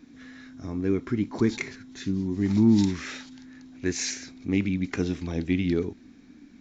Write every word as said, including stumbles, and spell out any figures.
Um, they were pretty quick to remove this, maybe because of my video.